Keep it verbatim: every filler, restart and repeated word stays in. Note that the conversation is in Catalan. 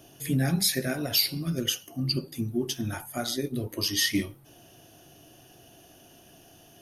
El final serà la suma dels punts obtinguts en la fase d'oposició.